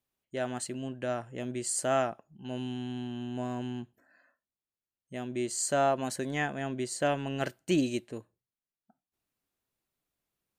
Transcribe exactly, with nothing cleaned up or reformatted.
yang masih muda, yang bisa mem, mem, yang bisa maksudnya yang bisa mengerti gitu.